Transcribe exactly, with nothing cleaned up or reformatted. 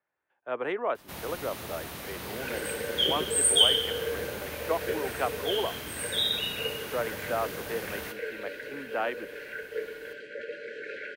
Uh, but he writes in the Telegraph today, Ben Horn, one step away from a shock World Cup caller. Australian stars prepare to meet Matthew David